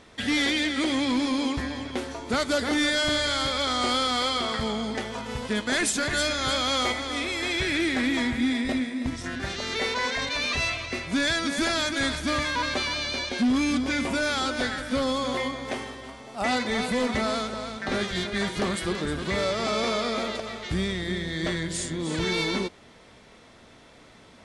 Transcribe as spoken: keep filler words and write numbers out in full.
Γίνουν τα δάκρυα μου και μέσα να πνίγεις. Δεν θα ανεχθώ ούτε θα δεχθώ άλλη φορά να κοιμηθώ στο κρεβάτι σου.